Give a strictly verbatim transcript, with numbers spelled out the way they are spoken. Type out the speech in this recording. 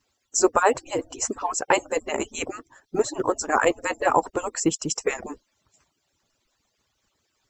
Sobald wir in diesem Haus Einwände erheben, müssen unsere Einwände auch berücksichtigt werden.